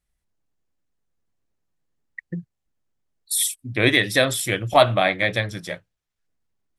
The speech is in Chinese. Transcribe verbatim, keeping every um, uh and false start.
有一点像玄幻吧，应该这样子讲。